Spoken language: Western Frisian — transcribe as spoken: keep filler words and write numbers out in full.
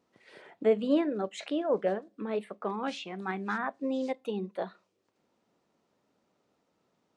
We wienen op Skylge mei fakânsje mei maten yn 'e tinte.